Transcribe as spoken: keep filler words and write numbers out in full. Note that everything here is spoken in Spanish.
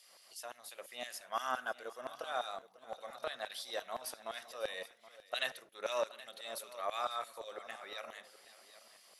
quizás, no sé, los fines de semana, pero con otra, como con otra energía, ¿no? O sea, no esto de tan estructurado de que uno tiene su trabajo, lunes a viernes,